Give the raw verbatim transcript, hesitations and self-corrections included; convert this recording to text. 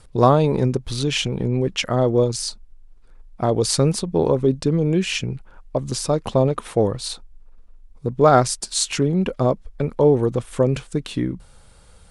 lying in the position in which I was. I was sensible of a diminution of the cyclonic force. The blast streamed up and over the front of the cube.